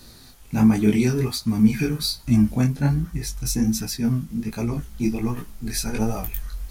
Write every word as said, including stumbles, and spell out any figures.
La mayoría de los mamíferos encuentran esta sensación de calor y dolor desagradable.